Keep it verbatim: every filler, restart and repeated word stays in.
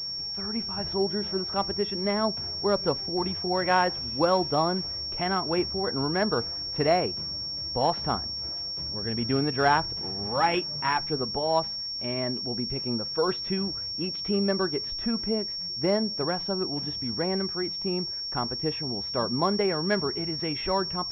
thirty-five soldiers for this competition. Now we're up to forty-four, guys. Well done. Cannot wait for it. And remember, today, boss time. We're going to be doing the draft right after the boss, and we'll be picking the first two. Each team member gets two picks. Then the rest of it will just be random for each team. Competition will start Monday. And remember, it is a shard competition.